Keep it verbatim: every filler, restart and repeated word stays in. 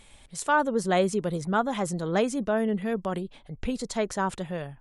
His father was lazy, but his mother hasn't a lazy bone in her body, and Peter takes after her.